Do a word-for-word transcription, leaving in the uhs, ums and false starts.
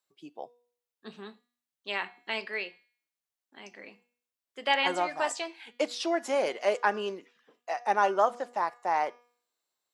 people. Mm-hmm. Yeah, I agree. I agree. Did that answer your that. question? It sure did. I, I mean, and I love the fact that